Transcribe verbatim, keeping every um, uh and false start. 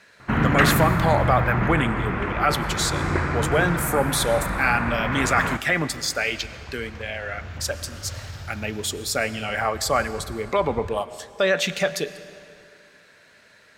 The most fun part about them winning the award, as we just said, was when FromSoft and uh, Miyazaki came onto the stage and they were doing their um, acceptance, and they were sort of saying, you know, how exciting it was to win, blah, blah, blah, blah. They actually kept it